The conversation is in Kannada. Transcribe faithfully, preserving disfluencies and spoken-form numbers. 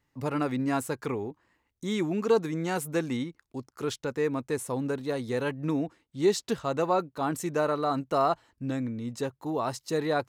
ಆಭರಣ ವಿನ್ಯಾಸಕ್ರು ಈ ಉಂಗುರದ್ ವಿನ್ಯಾಸ್ದಲ್ಲಿ ಉತ್ಕೃಷ್ಟತೆ ಮತ್ತೆ ಸೌಂದರ್ಯ ಎರಡ್ನೂ ಎಷ್ಟ್ ಹದವಾಗ್ ಕಾಣ್ಸಿದಾರಲ ಅಂತ ನಂಗ್ ನಿಜಕ್ಕೂ ಆಶ್ಚರ್ಯ ಆಗ್ತಿದೆ.